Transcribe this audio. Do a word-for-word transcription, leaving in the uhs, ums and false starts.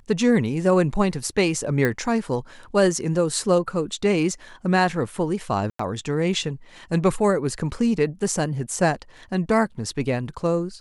The journey, though in point of space a mere trifle, was, in those slow coach days, a matter of fully five hours' duration, and before it was completed the sun had set, and darkness began to close.